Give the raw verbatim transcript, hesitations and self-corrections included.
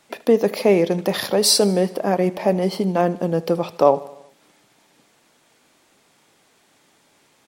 Bydd y ceir yn dechrau symud ar ei pen ei hunain yn y dyfodol.